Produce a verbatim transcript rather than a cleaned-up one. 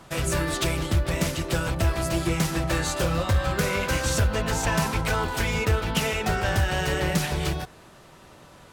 It sounds strange that you banned, you thought that was the end of the story. Something inside me called freedom came alive.